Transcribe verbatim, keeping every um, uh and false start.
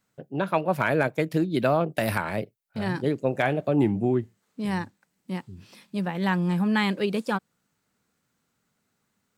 Nó không có phải là cái thứ gì đó tệ hại. Yeah. Giáo dục con cái nó có niềm vui. Dạ, yeah. yeah. ừ. Như vậy là ngày hôm nay anh Uy đã cho